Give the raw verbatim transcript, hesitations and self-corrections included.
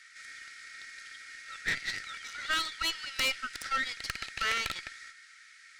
For Halloween we made her turn into a dragon.